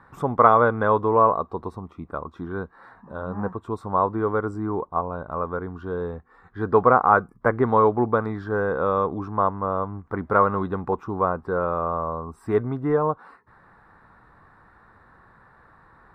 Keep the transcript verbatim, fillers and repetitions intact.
som práve neodolal a toto som čítal. Čiže uh, nepočul som audioverziu, ale, ale verím, že, že dobrá. A tak je môj obľúbený, že uh, už mám um, pripravenú, idem počúvať uh, siedmy diel.